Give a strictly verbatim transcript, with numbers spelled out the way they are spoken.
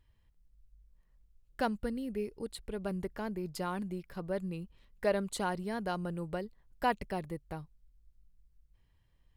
Company ਦੇ ਉੱਚ ਪ੍ਰਬੰਧਕਾਂ ਦੇ ਜਾਣ ਦੀ ਖ਼ਬਰ ਨੇ ਕਰਮਚਾਰੀਆਂ ਦਾ ਮਨੋਬਲ ਘੱਟ ਕਰ ਦਿੱਤਾ।